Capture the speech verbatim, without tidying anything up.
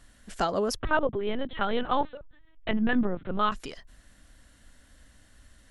The fellow was probably an Italian also, and a member of the Mafia.